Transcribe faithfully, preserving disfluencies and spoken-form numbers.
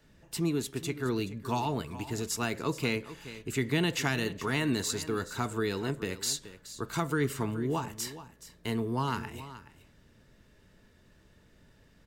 to me was particularly galling, because it's like, okay, if you're going to try to brand this as the Recovery Olympics, recovery from what and why?